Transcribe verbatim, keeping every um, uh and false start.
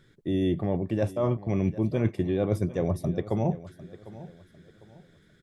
Y como porque ya estaba como en un punto en el que yo ya me sentía bastante cómodo.